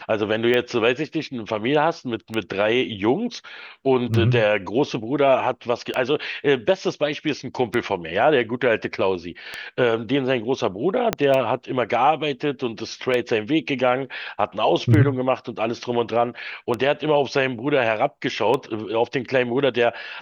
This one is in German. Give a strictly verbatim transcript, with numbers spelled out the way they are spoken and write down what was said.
Also wenn du jetzt, so weiß ich nicht, eine Familie hast mit, mit drei Jungs und äh, Mhm. der große Bruder hat was, ge- also äh, bestes Beispiel ist ein Kumpel von mir, ja, der gute alte Klausi. Ähm, den sein großer Bruder, der hat immer gearbeitet und ist straight seinen Weg gegangen, hat eine Ausbildung Mhm. gemacht und alles drum und dran. Und der hat immer auf seinen Bruder herabgeschaut, äh, auf den kleinen Bruder, der